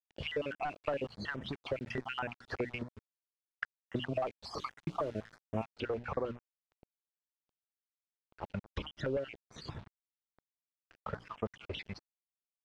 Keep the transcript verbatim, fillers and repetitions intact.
twenty twenty-nine between his wife's sixty-fourth after another and Peter Wentz.